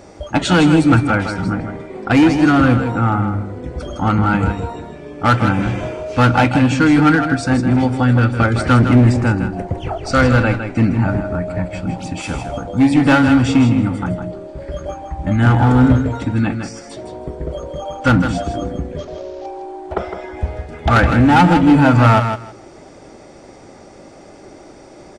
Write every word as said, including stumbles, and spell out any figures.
Actually, I used my Firestone, right? I used it on a, um, on my Arcanine, but I can assure you one hundred percent you will find a Firestone in this den. Sorry that I didn't have it, like, actually to show, but use your Dowsing Machine and you'll find it. And now on to the next Thunderstorm. Alright, and now that you have, uh,